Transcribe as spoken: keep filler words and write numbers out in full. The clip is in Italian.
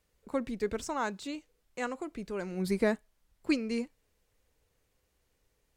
colpito i personaggi e hanno colpito le musiche. Quindi